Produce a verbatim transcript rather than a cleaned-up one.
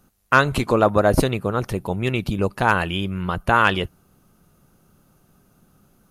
Anche collaborazioni con altre community locali, ma tali